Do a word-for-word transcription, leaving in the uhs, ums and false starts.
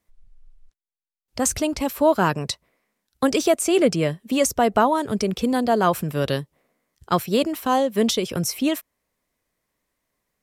Das klingt hervorragend. Und ich erzähle dir, wie es bei Bauern und den Kindern da laufen würde. Auf jeden Fall wünsche ich uns viel